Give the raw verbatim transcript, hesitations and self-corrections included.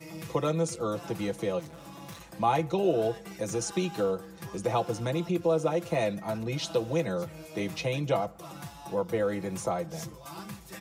put on this earth to be a failure. My goal as a speaker is to help as many people as I can unleash the winner they've chained up or buried inside them.